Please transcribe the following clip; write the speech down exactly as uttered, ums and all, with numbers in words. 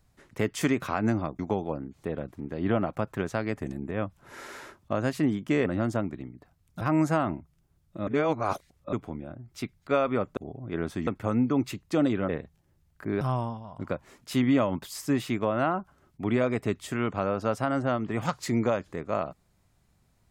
대출이 가능하고 육억 원대라든가 이런 아파트를 사게 되는데요. 사실 이게 현상들입니다. 항상 레어가 보면 집값이 어떻고 예를 들어서 변동 직전에 일어날 그 어. 그러니까 집이 없으시거나 무리하게 대출을 받아서 사는 사람들이 확 증가할 때가